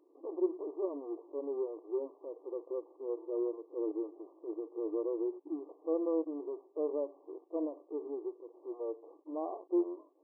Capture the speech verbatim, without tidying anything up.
Dobrym poziomie. Chcemy więc zwiększać prokropnie oddajemy coraz więcej ścieżek rowerowych i chcemy inwestować w tą aktywność wypoczynek na tym